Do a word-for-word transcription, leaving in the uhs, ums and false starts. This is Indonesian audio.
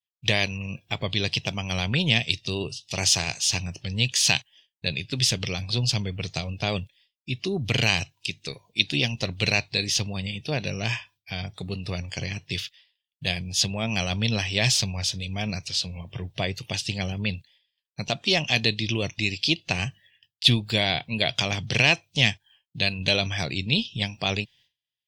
Dan apabila kita mengalaminya, itu terasa sangat menyiksa. Dan itu bisa berlangsung sampai bertahun-tahun. Itu berat gitu. Itu yang terberat dari semuanya itu adalah uh, kebuntuan kreatif. Dan semua ngalamin lah ya, semua seniman atau semua perupa itu pasti ngalamin. Nah, tapi yang ada di luar diri kita juga nggak kalah beratnya. Dan dalam hal ini yang paling